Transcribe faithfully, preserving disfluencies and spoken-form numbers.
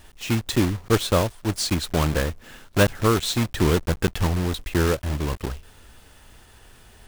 She, too, herself, would cease one day. Let her see to it that the tone was pure and lovely.